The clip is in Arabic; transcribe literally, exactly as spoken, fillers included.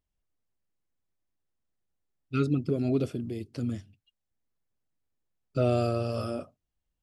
لازم تبقى موجودة في البيت، تمام. آه